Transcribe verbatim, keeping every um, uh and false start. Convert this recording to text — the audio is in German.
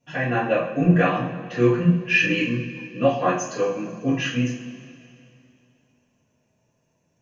nacheinander Ungarn, Türken, Schweden, nochmals Türken und schließlich